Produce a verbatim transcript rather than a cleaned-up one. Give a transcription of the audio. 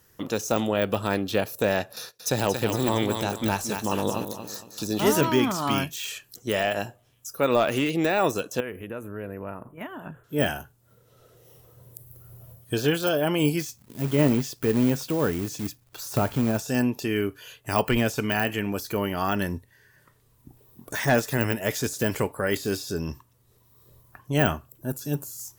to somewhere behind Jeff there to help to him help along him with along that with massive, massive monologue. monologue. Which is interesting. It is a big speech. Yeah. It's quite a lot. He, he nails it too. He does really well. Yeah. Yeah. Because there's a, I mean, he's, again, he's spinning a story. He's, he's sucking us into helping us imagine what's going on and has kind of an existential crisis. And yeah, that's, it's,